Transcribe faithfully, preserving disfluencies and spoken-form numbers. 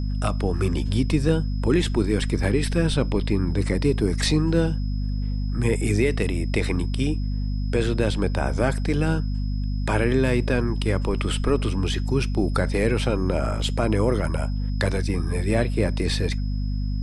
από Μηνυγκίτιδα, πολύ σπουδαίος κιθαρίστας από την δεκαετία του εξήντα, με ιδιαίτερη τεχνική, παίζοντας με τα δάχτυλα. Παράλληλα ήταν και από τους πρώτους μουσικούς που καθιέρωσαν να σπάνε όργανα κατά τη διάρκεια της